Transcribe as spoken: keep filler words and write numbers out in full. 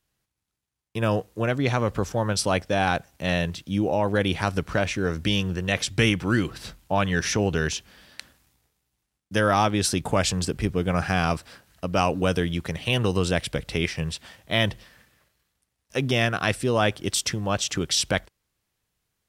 you know, whenever you have a performance like that and you already have the pressure of being the next Babe Ruth on your shoulders, there are obviously questions that people are going to have about whether you can handle those expectations. And again, I feel like it's too much to expect